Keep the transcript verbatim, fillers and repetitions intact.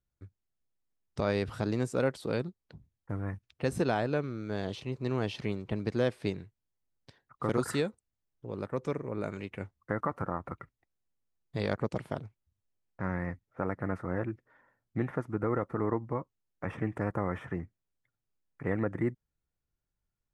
طيب خليني اسالك سؤال. تمام. كاس العالم ألفين واتنين وعشرين كان بيتلعب فين؟ في قطر. روسيا ولا قطر ولا امريكا؟ في قطر اعتقد. هي قطر فعلا. تمام، اسالك انا سؤال. مين فاز بدوري ابطال اوروبا ألفين وتلاتة وعشرين؟ ريال مدريد